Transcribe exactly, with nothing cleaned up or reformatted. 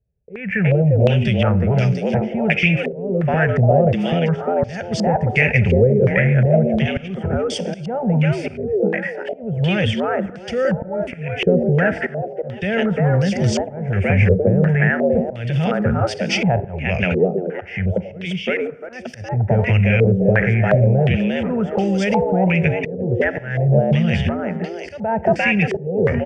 Agent Lim warned the young woman that she was being followed by a demonic force that was set to get in the way of any marriage proposal. The young woman said she was right. Her third boyfriend had just left. There was relentless pressure from her family to find a husband. She had no luck. She was pretty. That didn't go unnoticed by Agent Lim, who was already forming a devilish plan in his mind. Come back and see me tomorrow.